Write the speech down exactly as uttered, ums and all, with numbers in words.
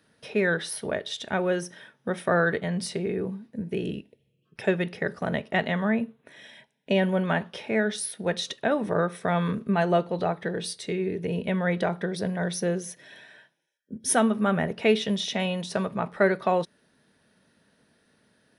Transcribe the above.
care switched. I was referred into the COVID care clinic at Emory. And when my care switched over from my local doctors to the Emory doctors and nurses, some of my medications changed, some of my protocols.